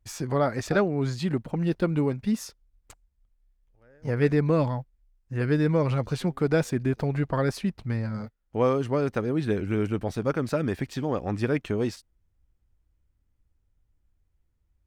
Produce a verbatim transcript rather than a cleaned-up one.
C'est, voilà. Et c'est là où on se dit, le premier tome de One Piece, ouais, il y avait des morts. Hein. Il y avait des morts. J'ai l'impression qu'Oda s'est détendu par la suite, mais... Euh... Ouais, ouais, je, ouais t'avais, oui, je ne le pensais pas comme ça, mais effectivement, ouais, on dirait que... Ouais,